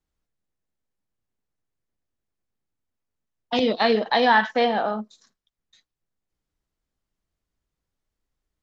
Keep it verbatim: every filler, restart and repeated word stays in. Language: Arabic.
ايوه ايوه ايوه، عارفاها اه.